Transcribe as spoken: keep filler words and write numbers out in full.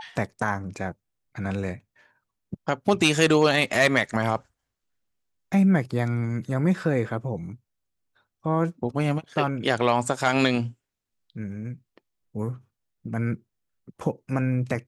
แตกต่างจากอันนั้นเลย ครับคุณตีเคยดูไอไอแม็กไหมครับไอแม็กยังยังไม่เคยครับผมเพราะผมก็ยังไม่เคยตอนอยากลองสักครั้งหนึ่งอืมโหมันพวกมันแตก